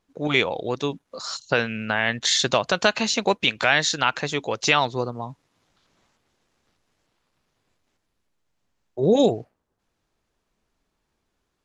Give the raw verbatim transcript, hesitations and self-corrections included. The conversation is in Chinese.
贵哦，我都很难吃到。但它开心果饼干是拿开心果酱做的吗？哦，